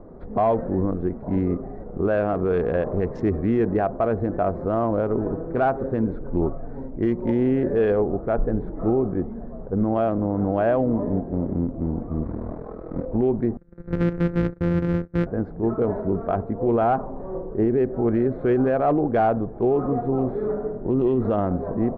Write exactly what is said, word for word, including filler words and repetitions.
palco, vamos dizer, que leva, é, que servia de apresentação, era o Crato Tênis Clube. E que é, o Crato Tênis Clube não é, não, não é um, um, um, um, um clube, o Tênis Clube é um clube particular, e por isso ele era alugado todos os, os, os anos. E